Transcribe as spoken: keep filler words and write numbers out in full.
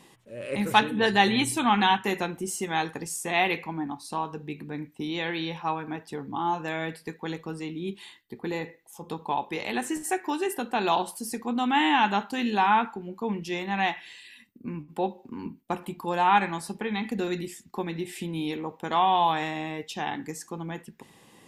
E infatti da, da lì sono nate tantissime altre serie come, non so, The Big Bang Theory, How I Met Your Mother, tutte quelle cose lì, tutte quelle fotocopie. E la stessa cosa è stata Lost, secondo me ha dato in là comunque un genere un po' particolare, non saprei neanche dove dif- come definirlo, però è, cioè, anche secondo me tipo